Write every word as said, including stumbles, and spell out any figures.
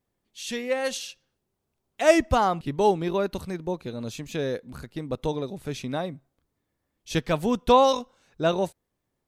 שיש אי פעם. כי בואו, מי רואה תוכנית בוקר? אנשים שמחכים בתור לרופא שיניים? שקבעו תור לרופא...